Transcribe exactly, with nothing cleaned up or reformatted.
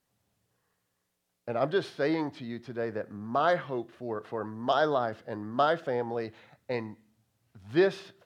And I'm just saying to you today that my hope for, for my life and my family and this